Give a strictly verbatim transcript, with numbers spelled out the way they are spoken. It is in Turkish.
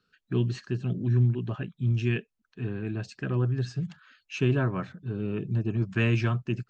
Yol bisikletine uyumlu daha ince e, lastikler alabilirsin. Şeyler var. E, ne deniyor? V jant dedikleri